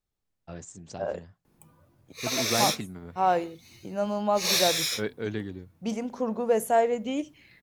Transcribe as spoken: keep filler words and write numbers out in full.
Davetsiz Evet. misafire. Ya da uzaylı Ha- filmi mi? Hayır. İnanılmaz güzel bir film. Ö- öyle geliyor. Bilim kurgu vesaire değil.